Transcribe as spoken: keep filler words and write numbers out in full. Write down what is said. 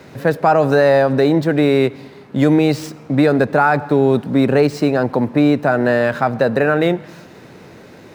First part of the, of the injury, you miss be on the track to, to be racing and compete and uh, have the adrenaline.